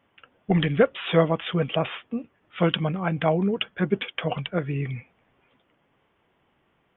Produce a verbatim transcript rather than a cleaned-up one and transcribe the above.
Um den Webserver zu entlasten, sollte man einen Download per BitTorrent erwägen.